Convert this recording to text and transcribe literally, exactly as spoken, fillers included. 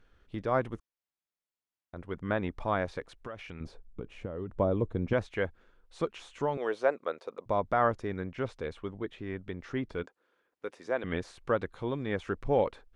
He died with and with many pious expressions, but showed, by look and gesture, such strong resentment at the barbarity and injustice with which he had been treated, that his enemies spread a calumnious report,